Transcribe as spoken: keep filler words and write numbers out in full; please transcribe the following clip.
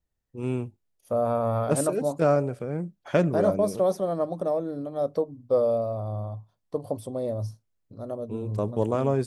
امم. بس فهنا في م... قشطة يعني، فاهم، حلو هنا في يعني. مصر مثلا انا ممكن اقول ان انا توب آه، توب خمسمية مثلا. انا مم، من طب والله من نايس.